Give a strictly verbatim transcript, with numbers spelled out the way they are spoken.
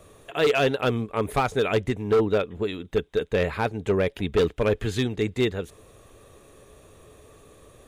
I, I, I'm I'm fascinated. I didn't know that, that that they hadn't directly built, but I presume they did have